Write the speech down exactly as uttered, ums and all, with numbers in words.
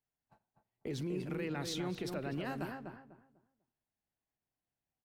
Es mi relación que está dañada.